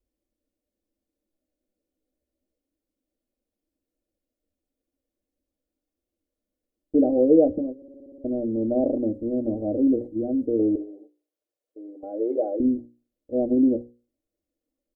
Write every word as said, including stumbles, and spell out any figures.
Y las bodegas tienen enormes, tenían unos barriles gigantes de, de madera ahí, era muy lindo.